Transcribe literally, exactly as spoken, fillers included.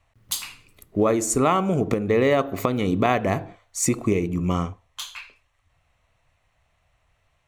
Waislamu hupendelea kufanya ibada siku ya Ijumaa.